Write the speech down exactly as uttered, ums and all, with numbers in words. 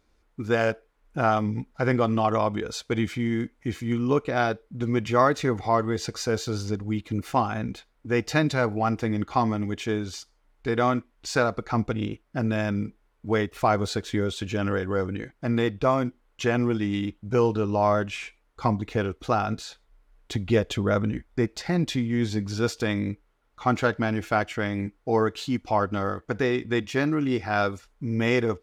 that um, I think are not obvious. But if you if you look at the majority of hardware successes that we can find, they tend to have one thing in common, which is they don't set up a company and then wait five or six years to generate revenue. And they don't generally build a large, complicated plant to get to revenue. They tend to use existing contract manufacturing or a key partner, but they, they generally have made a